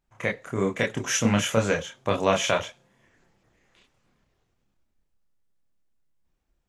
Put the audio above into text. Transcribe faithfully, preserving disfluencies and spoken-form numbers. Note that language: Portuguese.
O que é que, o que é que tu costumas fazer para relaxar?